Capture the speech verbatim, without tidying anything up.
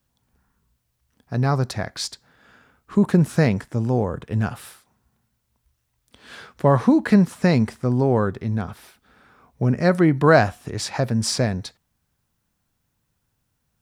And now the text. Who can thank the Lord enough? For who can thank the Lord enough, when every breath is heaven sent,